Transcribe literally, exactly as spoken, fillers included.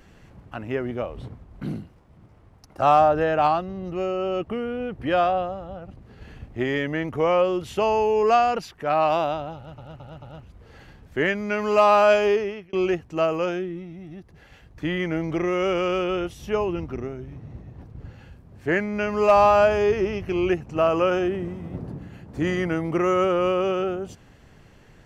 And here he goes. Það andvöku bjart, himinn kvöld sólar skart. Finnum læk litla laut, tínum grös, sjóðum graut. Finnum læk litla laut, tínum grös.